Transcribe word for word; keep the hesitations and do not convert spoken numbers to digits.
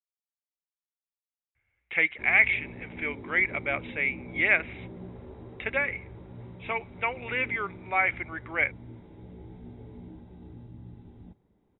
Take action and feel great about saying yes today. So don't live your life in regret.